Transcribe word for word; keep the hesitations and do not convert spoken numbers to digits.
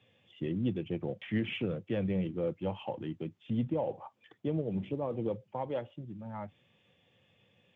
协议的这种趋势呢，奠定一个比较好的一个基调吧。因为我们知道这个巴布亚新几内亚